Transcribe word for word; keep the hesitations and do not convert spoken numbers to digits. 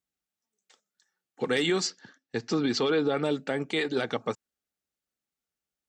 Por ellos, estos visores dan al tanque la capacidad